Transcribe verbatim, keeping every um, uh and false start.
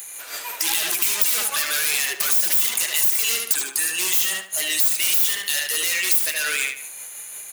The ambiguity of memory and perception can escalate to delusion, hallucination, and delirious scenario.